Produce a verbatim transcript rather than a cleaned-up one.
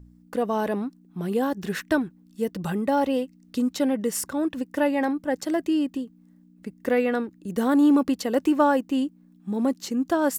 शुक्रवारं मया दृष्टं यत् भण्डारे किञ्चन डिस्कौण्ट् विक्रयणं प्रचलति इति। विक्रयणम् इदानीमपि चलति वा इति मम चिन्ता अस्ति।